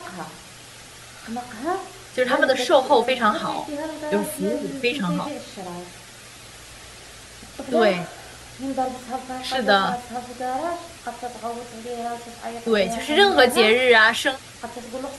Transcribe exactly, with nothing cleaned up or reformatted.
就是他们的售后非常好，就是服务非常好。对，是的，对，就是任何节日啊，生。